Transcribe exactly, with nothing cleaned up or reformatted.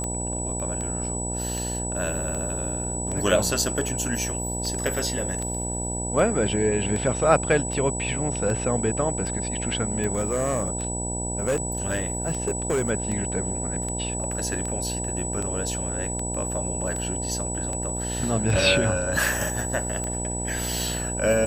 on voit pas mal de nos jours. Euh, donc D'accord. voilà, ça, ça peut être une solution. C'est très facile à mettre. Ouais, bah je vais, je vais faire ça. Après, le tir au pigeon, c'est assez embêtant parce que si je touche un de mes voisins, ça va être ouais. assez problématique, je t'avoue, mon ami. Après, ça dépend si t'as des bonnes relations avec ou pas. Enfin bon, bref, je dis ça en plaisantant. Non, bien euh... sûr. euh...